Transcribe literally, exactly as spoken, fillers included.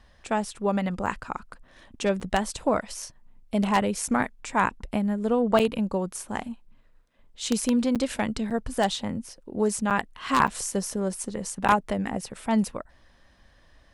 dressed woman in Black Hawk drove the best horse and had a smart trap and a little white and gold sleigh. She seemed indifferent to her possessions, was not half so solicitous about them as her friends were.